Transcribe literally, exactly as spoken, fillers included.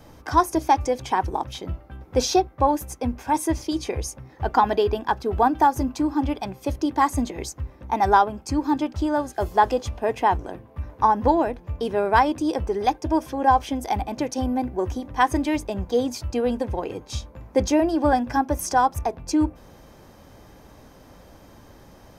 Cost-effective travel option. The ship boasts impressive features, accommodating up to one thousand two hundred fifty passengers and allowing two hundred kilos of luggage per traveler. On board, a variety of delectable food options and entertainment will keep passengers engaged during the voyage. The journey will encompass stops at two